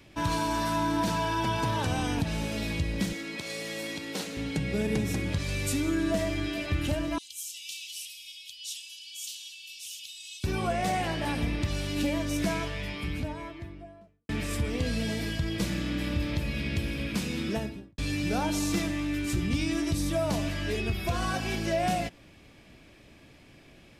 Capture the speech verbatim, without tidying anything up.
But is it too late? Can I see when I can't stop climbing up and swinging like a lost ship so near the shore in a foggy day?